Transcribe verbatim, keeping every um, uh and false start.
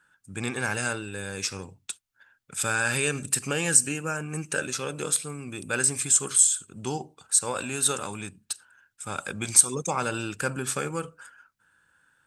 بننقل عليها الاشارات. فهي بتتميز بيه بقى ان انت الاشارات دي اصلا بيبقى لازم فيه سورس ضوء سواء ليزر او ليد، فبنسلطه على الكابل الفايبر.